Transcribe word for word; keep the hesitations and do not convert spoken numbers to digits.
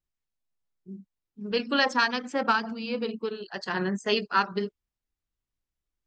बिल्कुल अचानक से बात हुई है, बिल्कुल अचानक, सही आप बिल्कुल।